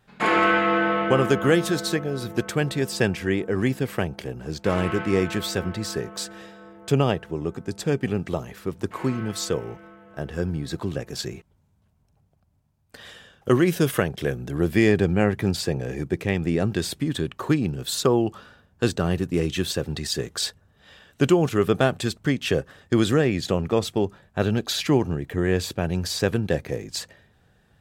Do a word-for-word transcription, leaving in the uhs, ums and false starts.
One of the greatest singers of the twentieth century, Aretha Franklin, has died at the age of seventy-six. Tonight we'll look at the turbulent life of the Queen of Soul and her musical legacy. Aretha Franklin, the revered American singer who became the undisputed Queen of Soul, has died at the age of seventy-six. The daughter of a Baptist preacher who was raised on gospel, had an extraordinary career spanning seven decades.